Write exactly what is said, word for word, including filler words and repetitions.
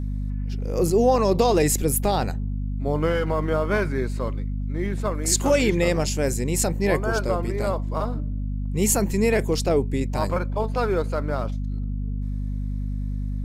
U ono dole ispred stana. Mo nemam ja veze s onim. Nisam, nisam. S kojim nemaš veze? Nisam ti ni rekao šta je u pitanju. Nisam ti ni rekao šta je u pitanju. A pretpostavio sam ja.